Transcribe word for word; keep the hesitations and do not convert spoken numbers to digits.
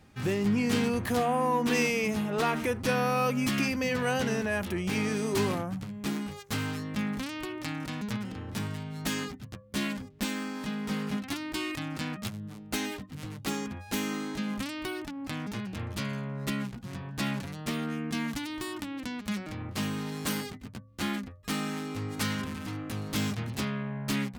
Then you call me like a dog, you keep me running after you.